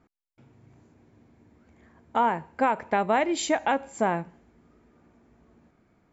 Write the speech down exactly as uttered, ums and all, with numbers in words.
а как товарища отца